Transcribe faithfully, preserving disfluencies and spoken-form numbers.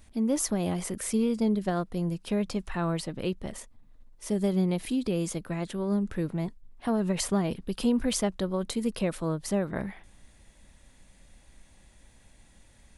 In this way, I succeeded in developing the curative powers of Apis, so that in a few days a gradual improvement, however slight, became perceptible to the careful observer.